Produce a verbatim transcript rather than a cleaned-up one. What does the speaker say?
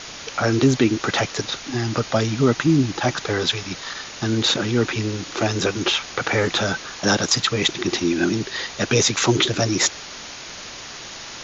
Ireland is being protected, um, but by European taxpayers really, and our European friends aren't prepared to allow that situation to continue. I mean, a basic function of any